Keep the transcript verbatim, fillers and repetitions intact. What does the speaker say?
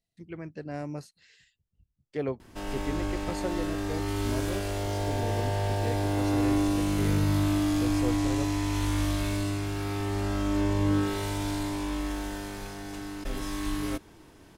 simplemente nada más que lo que tiene que pasar ya no queda más dos, es como lo único que tiene que pasar es de que el sol salga.